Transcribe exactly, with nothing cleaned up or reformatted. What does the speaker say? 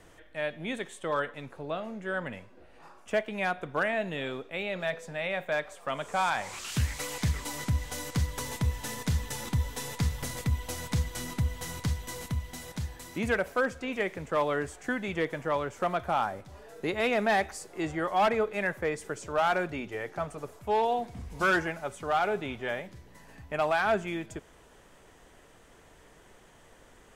at Music Store in Cologne, Germany, checking out the brand new A M X and A F X from Akai. These are the first D J controllers, true D J controllers from Akai. The A M X is your audio interface for Serato D J. It comes with a full version of Serato D J and allows you to